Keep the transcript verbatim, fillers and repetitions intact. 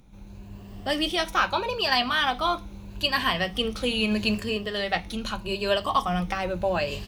แล้ววิธีรักษาก็ไม่ได้มีอะไรมากแล้วก็กินอาหารแบบกินคลีนกินคลีนไปเลยแบบกินผักเยอะๆแล้วก็ออกกำลังกายบ่อยๆ